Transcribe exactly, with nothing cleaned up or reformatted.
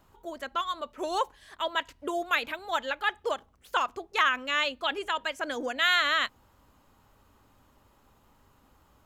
กูจะต้องเอามาพิสูจน์เอามาดูใหม่ทั้งหมดแล้วก็ตรวจสอบทุกอย่างไงก่อนที่จะเอาไปเสนอหัวหน้า